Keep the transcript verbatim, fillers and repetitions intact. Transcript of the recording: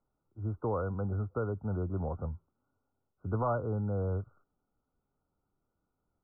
historie, men jeg synes stadigvæk, den er virkelig morsom. Så det var en... Øh,